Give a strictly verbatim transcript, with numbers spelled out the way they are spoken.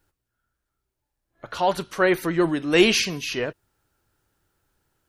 A call to pray for your relationship